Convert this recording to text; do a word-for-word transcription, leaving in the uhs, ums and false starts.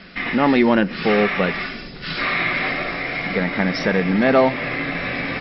Normally you want it full, but I'm going to kind of set it in the middle.